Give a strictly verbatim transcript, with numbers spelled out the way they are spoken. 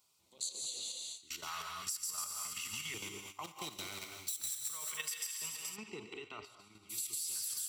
Já o escravo Juliano, ao pegar canções próprias com interpretações de sucessos